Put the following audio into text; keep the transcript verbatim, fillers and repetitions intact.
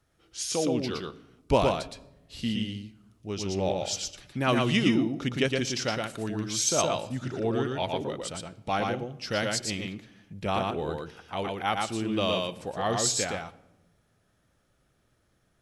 soldier, but he was lost. Now, now you could get this tract for yourself. You could order it off our website, Bible Tracts Inc dot org. I would absolutely love for our staff